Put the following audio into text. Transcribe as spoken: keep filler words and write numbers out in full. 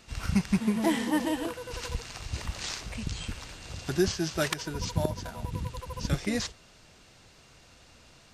But this is, like I said, a small town. So he's